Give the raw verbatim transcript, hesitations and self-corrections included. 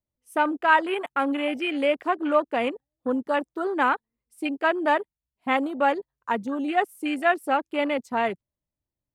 समकालीन अंग्रेजी लेखकलोकनि हुनकर तुलना सिकंदर, हैनिबल आ जूलियस सीजर सँ कयने छथि।